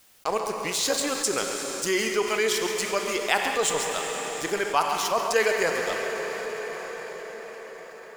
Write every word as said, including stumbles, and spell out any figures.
আমার তো বিশ্বাসই হচ্ছে না যে এই দোকানে সবজিপাতি এতটা সস্তা, যেখানে বাকি সব জায়গাতে এত দাম।